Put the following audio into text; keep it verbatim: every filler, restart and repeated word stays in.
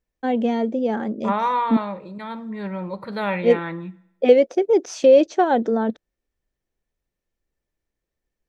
geldi yani. Aa, inanmıyorum. O kadar E, yani. evet evet, şeye çağırdılar.